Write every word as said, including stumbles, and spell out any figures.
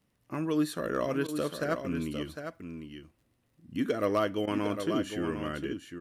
I'm really sorry that all I'm this really stuff's happening all this to stuff's you. happening to you. You got a lot going you on too, Shiromade.